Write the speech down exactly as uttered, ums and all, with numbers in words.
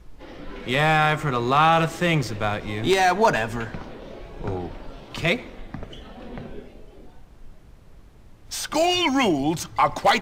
Yeah, I've heard a lot of things about you. Yeah, whatever. Okay. School rules are quite